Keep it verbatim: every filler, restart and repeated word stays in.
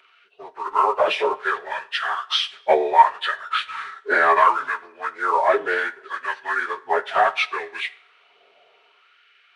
corporate America, I started paying a lot of tax, a lot of tax. And I remember one year I made enough money that my tax bill was